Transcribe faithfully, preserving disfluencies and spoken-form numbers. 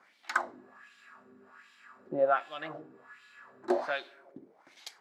Hear that running? So